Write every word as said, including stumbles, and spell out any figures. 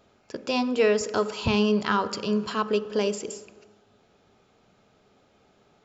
The dangers of hanging out in public places.